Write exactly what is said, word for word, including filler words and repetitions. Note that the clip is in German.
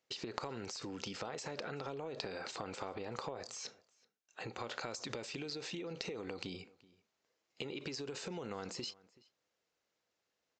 Willkommen zu Die Weisheit anderer Leute von Fabian Kreuz, ein Podcast über Philosophie und Theologie. In Episode fünfundneunzig